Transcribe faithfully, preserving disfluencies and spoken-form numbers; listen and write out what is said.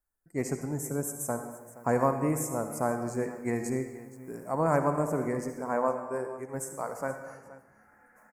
yaşadığını hissedersin. Sen hayvan değilsin abi. Sadece gelecek ama hayvanlar tabii gelecekte hayvan da girmesin abi. Sen